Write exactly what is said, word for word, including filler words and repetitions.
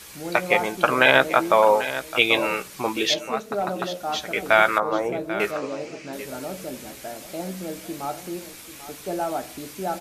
tagihan internet atau ingin membeli sesuatu bisa kita namai gitu. इसके अलावा TC